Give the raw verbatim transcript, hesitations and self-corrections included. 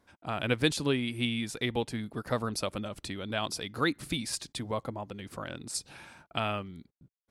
Uh, and eventually he's able to recover himself enough to announce a great feast to welcome all the new friends. Um,